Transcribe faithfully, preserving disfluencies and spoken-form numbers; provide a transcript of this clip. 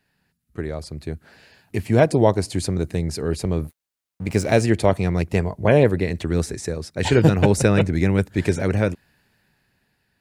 Pretty awesome too. If you had to walk us through some of the things or some of, because as you're talking, I'm like, damn, why did I ever get into real estate sales? I should have done wholesaling to begin with, because I would have